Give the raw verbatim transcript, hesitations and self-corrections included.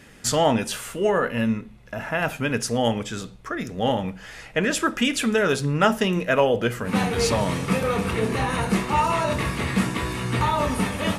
song. It's four and a half minutes long, which is pretty long, and it just repeats from there. There's nothing at all different in this song.